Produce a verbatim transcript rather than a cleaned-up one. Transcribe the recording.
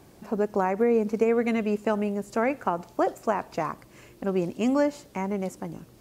Public Library, and today we're going to be filming a story called Flip Flap Jack. It'll be in English and in Espanol.